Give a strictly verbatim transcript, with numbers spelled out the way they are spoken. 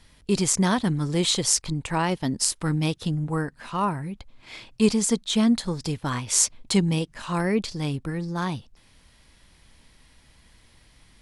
It is not a malicious contrivance for making work hard. It is a gentle device to make hard labor light.